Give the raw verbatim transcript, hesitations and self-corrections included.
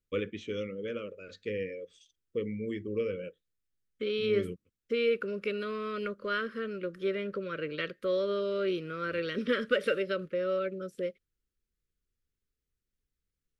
O el episodio nueve, la verdad es que uf, fue muy duro de ver, Sí, muy es- duro. sí, como que no, no cuajan, lo quieren como arreglar todo y no arreglan nada, pues lo dejan peor, no sé.